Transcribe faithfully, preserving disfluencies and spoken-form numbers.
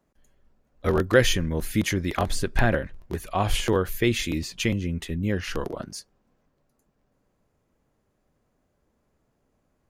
A regression will feature the opposite pattern, with offshore facies changing to nearshore ones.